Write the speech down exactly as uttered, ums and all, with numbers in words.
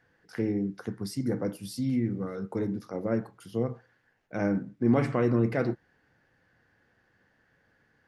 très, très possible, il n'y a pas de souci, un collègue de travail, quoi que ce soit. Euh, mais moi, je parlais dans les cadres